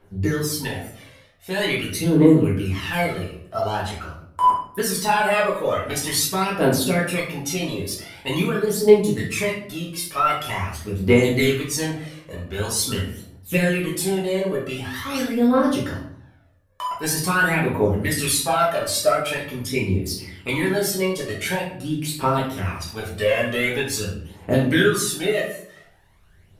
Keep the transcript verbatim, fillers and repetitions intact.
Bill Smith. Failure to tune in would be highly illogical. This is Todd Habercorn. Mister Spock on Star Trek continues, and you are listening to the Trek Geeks podcast with Dan Davidson and Bill Smith. Failure to tune in would be highly illogical. This is Todd Habercorn. Mister Spock on Star Trek continues, and you're listening to the Trek Geeks podcast with Dan Davidson and Bill Smith.